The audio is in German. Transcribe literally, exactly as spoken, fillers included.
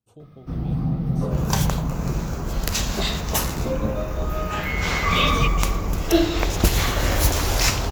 vorprogrammiert.